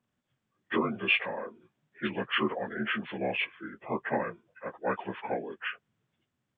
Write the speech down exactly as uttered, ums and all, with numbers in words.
During this time, he lectured on ancient philosophy part-time at Wycliffe College.